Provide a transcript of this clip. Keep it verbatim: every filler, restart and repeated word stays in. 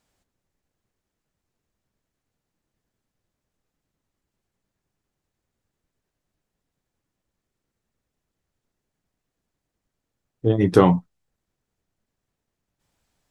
É, então,